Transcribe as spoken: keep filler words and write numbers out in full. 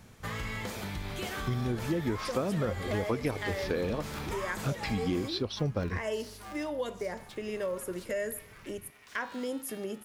Une vieille femme les regardait faire, appuyée sur son balai. I feel what they are feeling also because it's happening to me